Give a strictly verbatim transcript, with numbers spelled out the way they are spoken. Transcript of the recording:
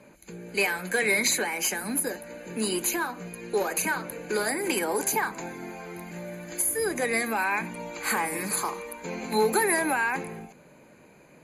两个人甩绳子，你跳我跳，轮流跳。四个人玩很好，五个人玩